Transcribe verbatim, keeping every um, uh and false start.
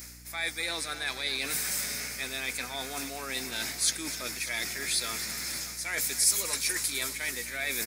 Five bales on that wagon, and then I can haul one more in the scoop of the tractor. So sorry if it's a little jerky. I'm trying to drive and